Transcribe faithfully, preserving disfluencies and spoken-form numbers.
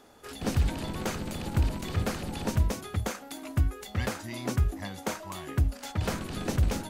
Red team has the flag.